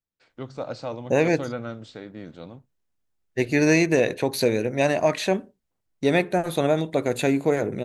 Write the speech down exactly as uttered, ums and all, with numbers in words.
Yoksa aşağılamak için Evet. söylenen bir şey değil canım. Çekirdeği de çok severim. Yani akşam yemekten sonra ben mutlaka çayı koyarım.